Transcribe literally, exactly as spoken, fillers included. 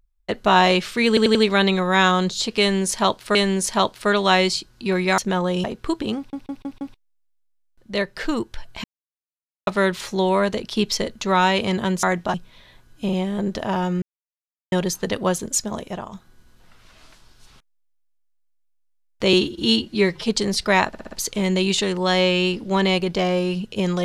By freely running around, chickens help, chickens help fertilize your yard smelly by pooping. Their coop has a covered floor that keeps it dry and unscarred by, and um, noticed that it wasn't smelly at all. They eat your kitchen scraps, and they usually lay one egg a day in